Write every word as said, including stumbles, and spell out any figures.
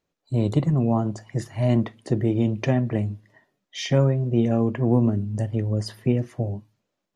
He didn't want his hand to begin trembling, showing the old woman that he was fearful.